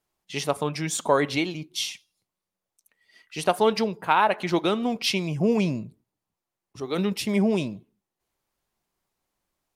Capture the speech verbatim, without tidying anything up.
A gente tá falando de um score de elite. A gente tá falando de um cara que jogando num time ruim, jogando num time ruim,